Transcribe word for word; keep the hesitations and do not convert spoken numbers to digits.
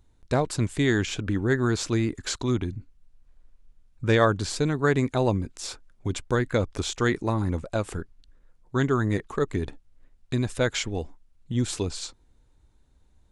Doubts and fears should be rigorously excluded. They are disintegrating elements which break up the straight line of effort, rendering it crooked, ineffectual, useless.